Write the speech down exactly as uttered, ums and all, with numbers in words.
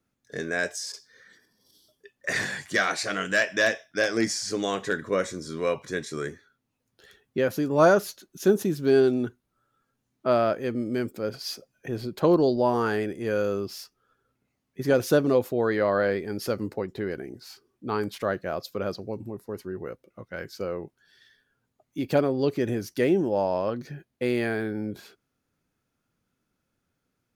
And that's, gosh, I don't know, that, that, that leads to some long-term questions as well, potentially. Yeah. See, the last, since he's been uh, in Memphis, his total line is, he's got a seven oh four E R A and seven point two innings, nine strikeouts, but has a one point four three whip. Okay. So you kind of look at his game log, and